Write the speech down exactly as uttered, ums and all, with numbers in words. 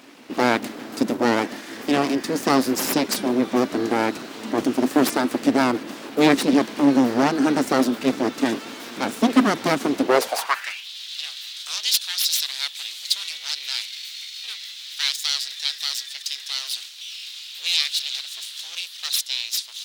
back to the world. You know, in two thousand six, when we brought them back, brought them for the first time for Kidam, we actually had over one hundred thousand people attend. Now, think about that from the world's perspective. You know, all these concerts that are happening, it's only one night. You know, five thousand, ten thousand, fifteen thousand. We actually had it for forty plus days for